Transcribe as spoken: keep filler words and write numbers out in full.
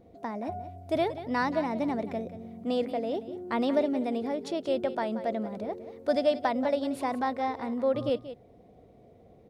பாலர் திரு நாகநாதன் அவர்கள். நேர்களே, அனைவரும் இந்த நிகழ்ச்சியை கேட்டு பயன்பெறுமாறு புதுகை பண்பலையின் சார்பாக அன்போடு கேட்டு